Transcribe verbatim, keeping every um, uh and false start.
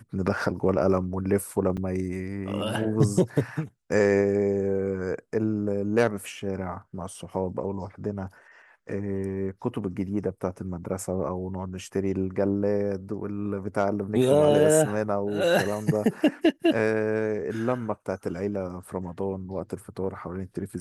ندخل جوه القلم ونلف ولما ي- يبوظ. آه، اللعب في الشارع مع الصحاب أو لوحدنا. آه، الكتب الجديدة بتاعت المدرسة أو نقعد نشتري الجلاد والبتاع اللي بنكتب عليه ياه. اسمنا والكلام ده. آه، اللمة بتاعت العيلة في رمضان وقت الفطار حوالين التلفزيون.